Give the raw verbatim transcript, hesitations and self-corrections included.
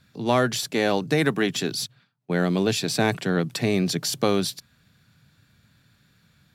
large-scale data breaches, where a malicious actor obtains exposed